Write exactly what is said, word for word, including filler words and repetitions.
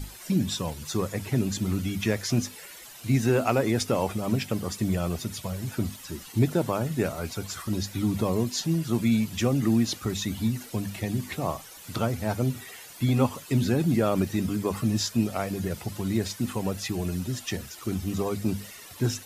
Theme-Song zur Erkennungsmelodie Jacksons. Diese allererste Aufnahme stammt aus dem Jahr neunzehnhundertzweiundfünfzig. Mit dabei der Altsaxophonist Lou Donaldson sowie John Lewis, Percy Heath und Kenny Clarke. Drei Herren, die noch im selben Jahr mit den Vibraphonisten eine der populärsten Formationen des Jazz gründen sollten. Das